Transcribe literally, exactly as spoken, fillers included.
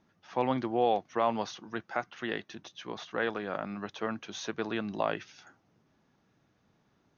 Following the war, Brown was repatriated to Australia and returned to civilian life.